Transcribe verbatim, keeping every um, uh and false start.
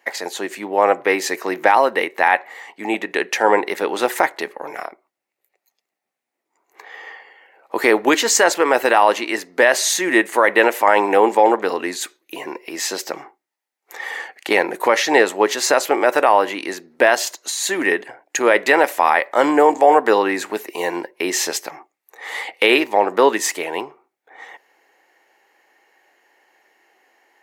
And so if you want to basically validate that, you need to determine if it was effective or not. Okay, which assessment methodology is best suited for identifying known vulnerabilities in a system? Again, the question is, which assessment methodology is best suited to identify unknown vulnerabilities within a system? A, vulnerability scanning.